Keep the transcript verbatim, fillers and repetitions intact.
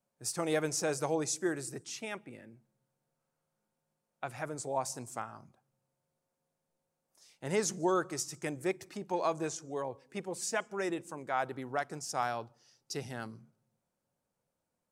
As Tony Evans says, the Holy Spirit is the champion of heaven's lost and found. And his work is to convict people of this world, people separated from God, to be reconciled to him.